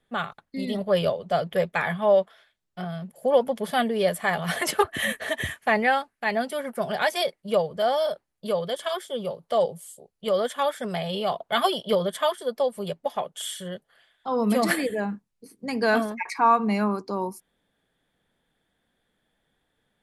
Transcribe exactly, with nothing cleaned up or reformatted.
嘛，一定嗯会有的，对吧？然后，嗯，胡萝卜不算绿叶菜了，就反正反正就是种类，而且有的有的超市有豆腐，有的超市没有，然后有的超市的豆腐也不好吃，哦，我们就 这里的那个法嗯。超没有豆腐。